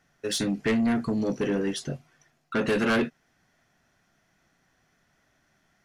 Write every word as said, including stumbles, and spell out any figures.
desempeña como periodista, catedrático